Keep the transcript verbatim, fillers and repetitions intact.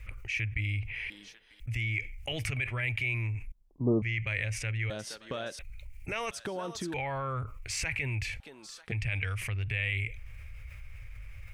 should be the ultimate ranking movie by S W S. But now let's go on to our second contender for the day.